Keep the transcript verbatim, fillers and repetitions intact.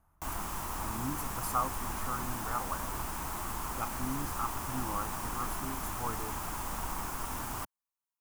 News of the South Manchurian Railway. Japanese entrepreneurs vigorously exploited